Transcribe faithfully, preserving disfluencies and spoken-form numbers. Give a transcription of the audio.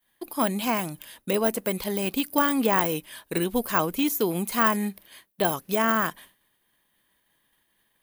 ทุกหนแห่งไม่ว่าจะเป็นทะเลที่กว้างใหญ่หรือภูเขาที่สูงชันดอกหญ้า